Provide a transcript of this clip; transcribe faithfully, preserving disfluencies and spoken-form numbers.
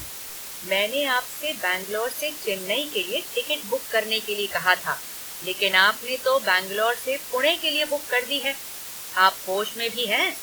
मैंने आपसे बैंगलोर से चेन्नई के लिए टिकट बुक करने के लिए कहा था, लेकिन आपने तो बैंगलोर से पुणे के लिए बुक कर दी है। आप होश में भी हैं?